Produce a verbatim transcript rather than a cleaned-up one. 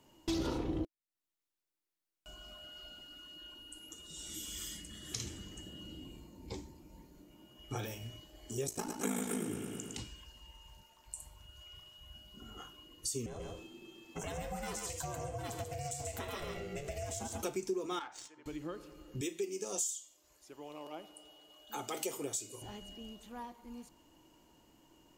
Vale, y ya está. Sí. Hola, muy buenas chicos, muy buenas, bienvenidos a este canal, bienvenidos a un capítulo más. Bienvenidos a Parque Jurásico.